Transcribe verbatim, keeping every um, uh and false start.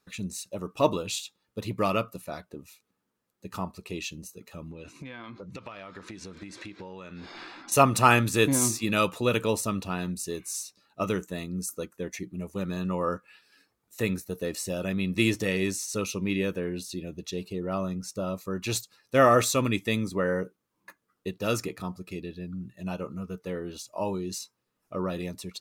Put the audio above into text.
instructions ever published, but he brought up the fact of the complications that come with yeah. the, the biographies of these people. And sometimes it's, yeah. you know, political, sometimes it's other things like their treatment of women or things that they've said. I mean, these days, social media, there's, you know, the J K Rowling stuff, or just, there are so many things where it does get complicated. And, and I don't know that there's always a right answer to